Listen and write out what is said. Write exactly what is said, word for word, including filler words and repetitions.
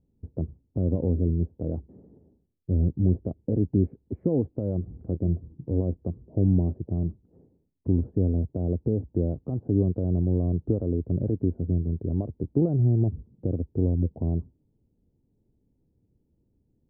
päiväohjelmista ja ö, muista erityisshowsta ja kaikenlaista hommaa sitä on tullut siellä ja täällä tehtyä. Kanssajuontajana mulla on Pyöräliiton erityisasiantuntija Martti Tulenheimo. Tervetuloa mukaan.